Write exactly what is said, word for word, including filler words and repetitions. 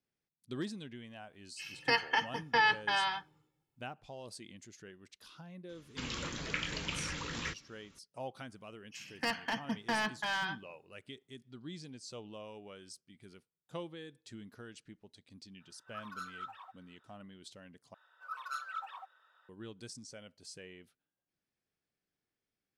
The reason they're doing that is, is twofold. One, because that policy interest rate, which kind of interest rates, all kinds of other interest rates in the economy, is, is too low. Like it, it, the reason it's so low was because of COVID, to encourage people to continue to spend when the when the economy was starting to climb. A real disincentive to save.